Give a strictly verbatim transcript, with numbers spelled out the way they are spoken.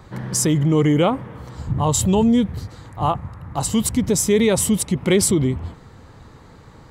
се игнорира, а основниот а, а судските серија судски пресуди